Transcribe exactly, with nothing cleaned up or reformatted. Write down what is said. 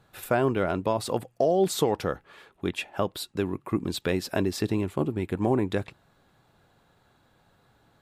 founder and boss of AllSorter, which helps the recruitment space, and is sitting in front of me. Good morning, Declan.